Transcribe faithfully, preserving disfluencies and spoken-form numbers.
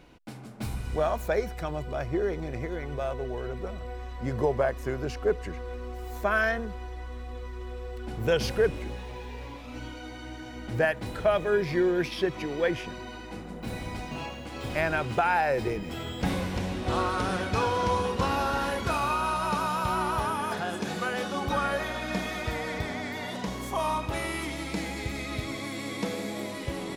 Well, faith cometh by hearing, and hearing by the word of God. You go back through the scriptures. Find the scripture that covers your situation and abide in it. I know my God has made the way for me.